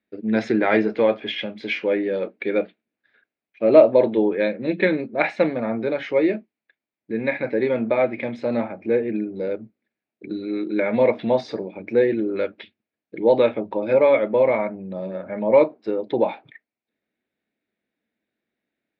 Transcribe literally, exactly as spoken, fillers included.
الناس اللي عايزة تقعد في الشمس شوية وكده، فلأ برضه يعني ممكن أحسن من عندنا شوية، لإن إحنا تقريبًا بعد كام سنة هتلاقي ال ال العمارة في مصر وهتلاقي ال الوضع في القاهرة عبارة عن عمارات طوب أحمر.